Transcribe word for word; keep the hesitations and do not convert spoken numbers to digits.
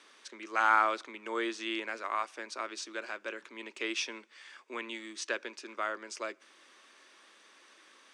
It's going to be loud, it's going to be noisy, and as an offense, obviously, we've got to have better communication when you step into environments like